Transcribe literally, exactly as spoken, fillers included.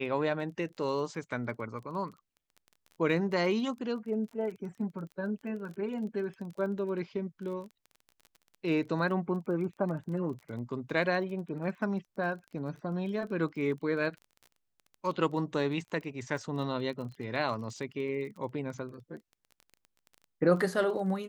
obviamente todos están de acuerdo con uno. Por ende, ahí yo creo que entra que es importante de repente, de vez en cuando, por ejemplo, eh, tomar un punto de vista más neutro, encontrar a alguien que no es amistad, que no es familia, pero que puede dar otro punto de vista que quizás uno no había considerado. No sé qué opinas al respecto. Creo que es algo muy